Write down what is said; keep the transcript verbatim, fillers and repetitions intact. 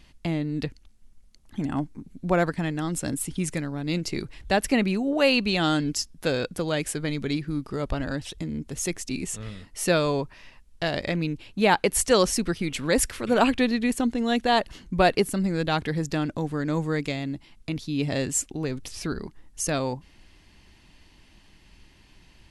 and, you know, whatever kind of nonsense he's going to run into. That's going to be way beyond the, the likes of anybody who grew up on Earth in the sixties. Mm. So, uh, I mean, yeah, it's still a super huge risk for the Doctor to do something like that, but it's something the Doctor has done over and over again, and he has lived through. So...